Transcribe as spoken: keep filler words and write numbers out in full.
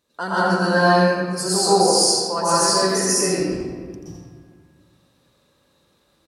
under the name The Source by Circus City.